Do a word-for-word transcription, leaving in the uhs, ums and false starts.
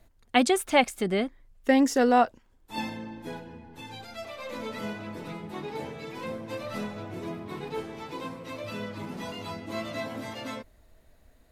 I just texted it. Thanks a lot.